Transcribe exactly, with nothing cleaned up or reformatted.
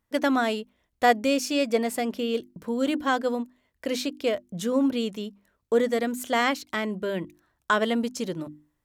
പരമ്പരാഗതമായി, തദ്ദേശീയ ജനസംഖ്യയിൽ ഭൂരിഭാഗവും കൃഷിക്ക് ജൂം രീതി, ഒരുതരം സ്ലാഷ് ആൻഡ് ബേൺ, അവലംബിച്ചിരുന്നു.